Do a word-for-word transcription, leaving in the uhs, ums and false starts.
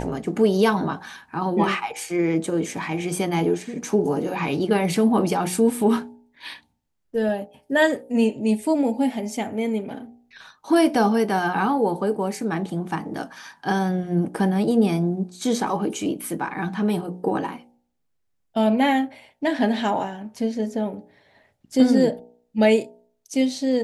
什么就不一样嘛。然后我嗯。还是就是还是现在就是出国，就是还是一个人生活比较舒服。对，那你你父母会很想念你吗？会的，会的。然后我回国是蛮频繁的，嗯，可能一年至少会去一次吧。然后他们也会过来。哦，那那很好啊，就是这种，就嗯。是没，就是。